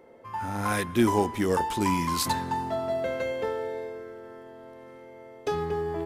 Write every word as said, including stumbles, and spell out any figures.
I do hope you are pleased.